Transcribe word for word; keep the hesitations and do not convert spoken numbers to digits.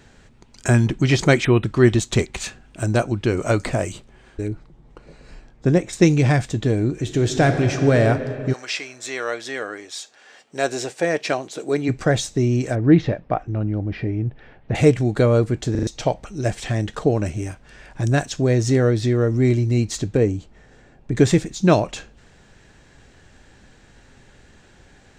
and we just make sure the grid is ticked, and that will do. OK. The next thing you have to do is to establish where your machine zero zero is. Now there's a fair chance that when you press the uh, reset button on your machine, the head will go over to this top left hand corner here, and that's where zero zero really needs to be, because if it's not,